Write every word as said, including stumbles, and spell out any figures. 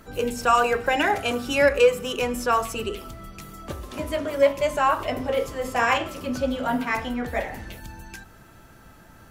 Install your printer, and here is the install C D. You can simply lift this off and put it to the side to continue unpacking your printer.